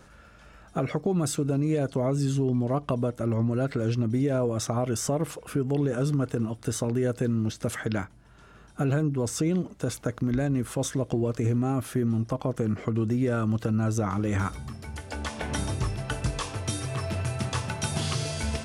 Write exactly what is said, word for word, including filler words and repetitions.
الحكومة السودانية تعزز مراقبة العملات الأجنبية وأسعار الصرف في ظل أزمة اقتصادية مستفحلة. الهند والصين تستكملان فصل قواتهما في منطقة حدودية متنازع عليها.